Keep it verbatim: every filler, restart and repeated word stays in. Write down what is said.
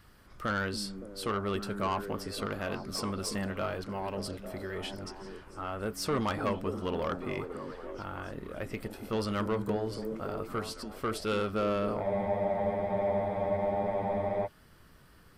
printers sort of really took off once he sort of had some of the standardized models and configurations. Uh, that's sort of my hope with Little R P. Uh, I think it fulfills a number of goals. Uh, first, first of uh,